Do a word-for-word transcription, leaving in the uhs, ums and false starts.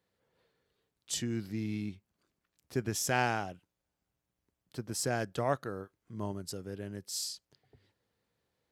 to the to the sad to the sad darker moments of it, and it's